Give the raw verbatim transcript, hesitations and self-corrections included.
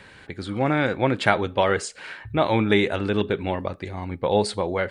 because we want to want to chat with Boris not only a little bit more about the army, but also about where